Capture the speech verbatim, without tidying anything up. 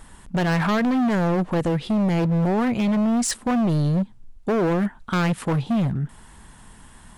but I hardly know whether he made more enemies for me or I for him.